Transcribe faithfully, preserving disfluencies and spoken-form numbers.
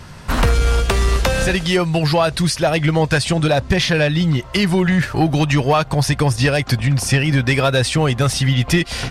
Salut Guillaume, bonjour à tous. La réglementation de la pêche à la ligne évolue au Grau du Roi, conséquence directe d'une série de dégradations et d'incivilités